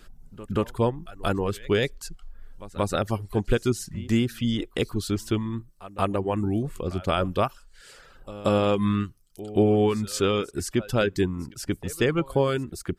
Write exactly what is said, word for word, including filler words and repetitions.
.com, ein neues Projekt, was einfach ein komplettes DeFi-Ecosystem under one roof, also unter einem Dach. Ähm, und äh, es gibt halt den, es gibt einen Stablecoin, es gibt